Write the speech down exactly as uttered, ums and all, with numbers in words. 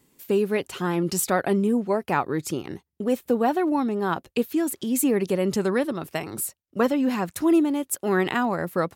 favorite time to start a new workout routine. With the weather warming up, it feels easier to get into the rhythm of things. Whether you have twenty minutes or an hour for a